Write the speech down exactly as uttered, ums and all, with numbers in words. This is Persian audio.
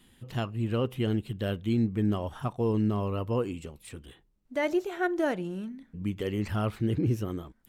تغییراتی یعنی که در دین به ناحق و ناروا ایجاد شده. دلیلی هم دارین؟ بی دلیل حرف نمیزنم.